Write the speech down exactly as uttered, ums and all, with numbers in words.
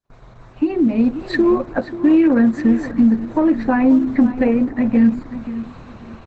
He made two appearances in the qualifying campaign against